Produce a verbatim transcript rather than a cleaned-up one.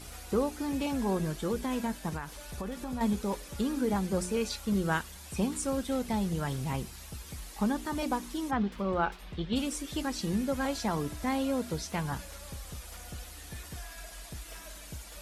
同訓連合の状態だったが、ポルトガルとイングランド正式には戦争状態にはいない。このためバッキンガム公はイギリス東インド会社を訴えようとしたが、